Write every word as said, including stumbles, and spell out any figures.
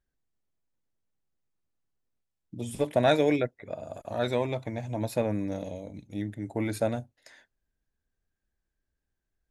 بالظبط. انا عايز اقول لك عايز اقول لك ان احنا مثلا آه، يمكن كل سنه